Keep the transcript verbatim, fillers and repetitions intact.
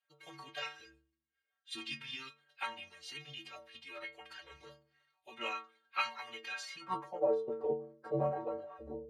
computer हो जुदि बियो आंनि मोनसे मिनिथाव भिडिअ रेकर्ड खालामो अब्ला आं आंनि गासैबो फलोवार्सफोरखौ खोमाना लानो हागौ